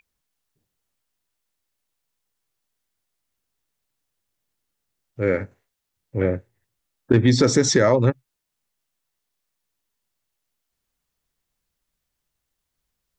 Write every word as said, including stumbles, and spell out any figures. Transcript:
É, é. Serviço essencial, né?